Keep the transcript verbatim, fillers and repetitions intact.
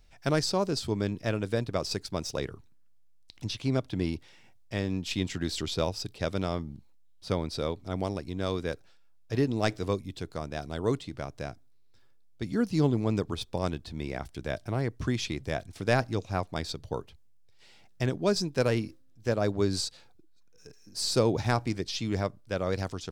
And I saw this woman at an event about six months later. And she came up to me and she introduced herself, said, Kevin, I'm so-and-so. I want to let you know that I didn't like the vote you took on that, and I wrote to you about that. But you're the only one that responded to me after that, and I appreciate that. And for that, you'll have my support. And it wasn't that I that I was so happy that she would have that I would have her